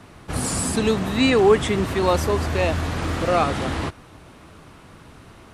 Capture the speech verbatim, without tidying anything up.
С любви очень философская фраза.